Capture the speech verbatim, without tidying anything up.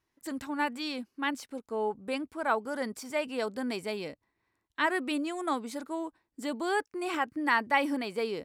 जोंथावना दि मानसिफोरखौ बेंकफोराव गोरोन्थि जायगायाव दोननाय जायो, आरो बेनि उनाव बिसोरखौ जोबोद नेहाथ होनना दाय होनाय जायो!